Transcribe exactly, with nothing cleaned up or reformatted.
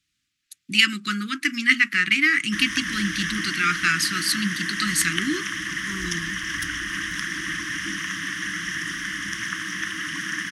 Digamos, cuando vos terminás la carrera, ¿en qué tipo de instituto trabajás? ¿Son, son institutos de salud? O...